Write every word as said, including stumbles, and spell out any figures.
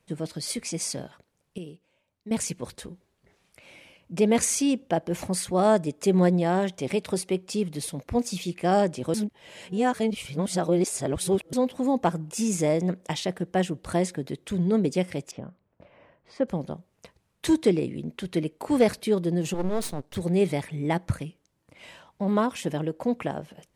de votre successeur. Et merci pour tout. Des merci, Pape François, des témoignages, des rétrospectives de son pontificat, des nous en trouvons par dizaines à chaque page ou presque de tous nos médias chrétiens. Cependant, toutes les unes, toutes les couvertures de nos journaux sont tournées vers l'après. On marche vers le conclave,